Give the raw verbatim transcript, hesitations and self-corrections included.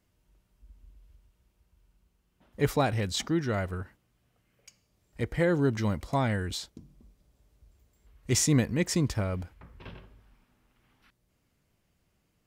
a flathead screwdriver, a pair of rib joint pliers, a cement mixing tub,